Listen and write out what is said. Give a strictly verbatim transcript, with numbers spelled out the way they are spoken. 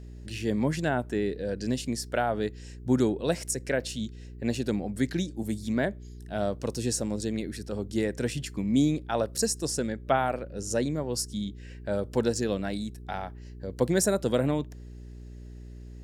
že možná ty dnešní zprávy budou lehce kratší, než je tomu obvyklý, uvidíme, protože samozřejmě už se toho děje trošičku míň, ale přesto se mi pár zajímavostí podařilo najít a pojďme se na to vrhnout.